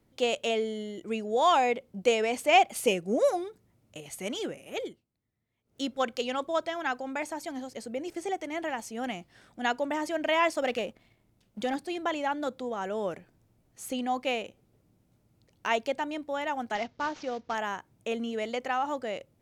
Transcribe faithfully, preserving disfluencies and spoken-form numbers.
que el reward debe ser según ese nivel. Y porque yo no puedo tener una conversación, eso, eso es bien difícil de tener en relaciones, una conversación real sobre que yo no estoy invalidando tu valor, sino que hay que también poder aguantar espacio para el nivel de trabajo que